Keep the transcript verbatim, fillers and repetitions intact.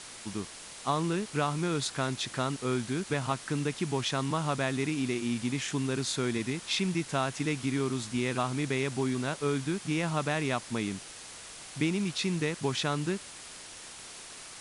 oldu. Anlı, Rahmi Özkan çıkan, öldü ve hakkındaki boşanma haberleri ile ilgili şunları söyledi: "Şimdi tatile giriyoruz diye Rahmi Bey'e boyuna, öldü diye haber yapmayın. Benim için de, boşandı